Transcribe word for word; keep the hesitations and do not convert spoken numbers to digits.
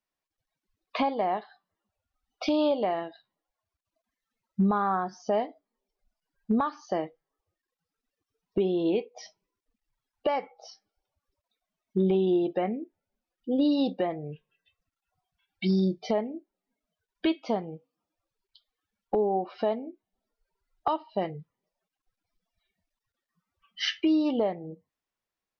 teller, teler, Maße, Masse, Beet, Bett, Leben, lieben, bieten, bitten, Ofen, offen, spielen,